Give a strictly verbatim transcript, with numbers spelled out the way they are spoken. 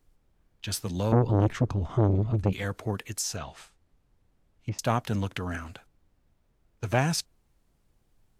just the low electrical hum of the airport itself. He stopped and looked around. The vast